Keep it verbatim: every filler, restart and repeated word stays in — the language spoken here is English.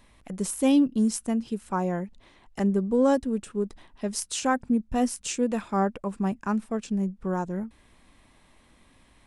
At the same instant he fired, and the bullet which would have struck me passed through the heart of my unfortunate brother.